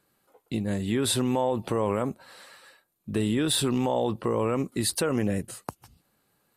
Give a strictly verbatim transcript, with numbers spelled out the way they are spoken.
In a user mode program, the user mode program is terminated.